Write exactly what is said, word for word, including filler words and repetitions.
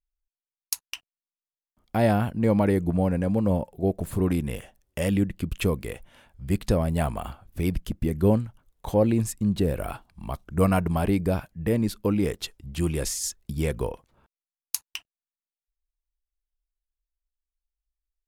Aya nĩo marĩ ngumo nene mũno gũkũ bũrũri-inĩ: Eliud Kipchoge, Victor Wanyama, Faith Kipyegon, Collins Injera, McDonald Mariga, Dennis Oliech, Julius Yego.